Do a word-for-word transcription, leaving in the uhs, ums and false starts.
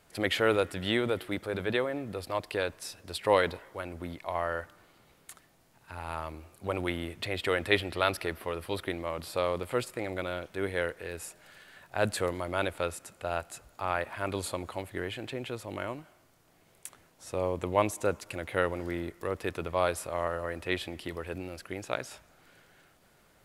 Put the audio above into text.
to make sure that the view that we play the video in does not get destroyed when we are um, when we change the orientation to landscape for the full screen mode. So the first thing I'm going to do here is add to my manifest that I handle some configuration changes on my own. So the ones that can occur when we rotate the device are orientation, keyboard hidden, and screen size.